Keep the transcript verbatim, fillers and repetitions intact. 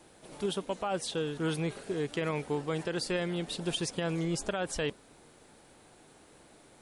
Dużo popatrzę różnych kierunków, bo interesuje mnie przede wszystkim administracja.